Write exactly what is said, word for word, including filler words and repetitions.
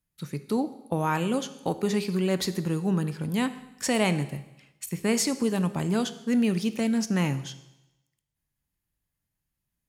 του φυτού, ο άλλος, ο οποίος έχει δουλέψει την προηγούμενη χρονιά, ξεραίνεται. Στη θέση όπου ήταν ο παλιός δημιουργείται ένας νέος.